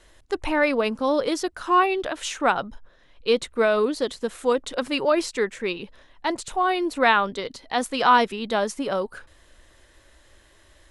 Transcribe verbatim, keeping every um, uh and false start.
The periwinkle is a kind of shrub. It grows at the foot of the oyster tree, and twines round it as the ivy does the oak.